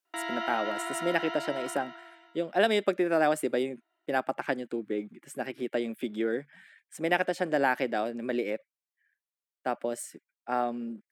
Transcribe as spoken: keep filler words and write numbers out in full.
Tapos pinatawas. Tapos may nakita siya na isang, yung, alam mo yung pag tinatawas, diba, yung pinapatakan yung tubig, tapos nakikita yung figure. Tapos may nakita siyang lalaki daw na maliit. Tapos, um,